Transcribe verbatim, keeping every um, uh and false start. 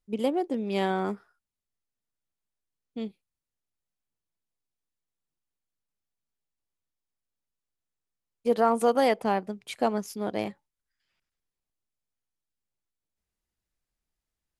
Bilemedim ya. Hı. Bir ranzada yatardım. Çıkamazsın oraya.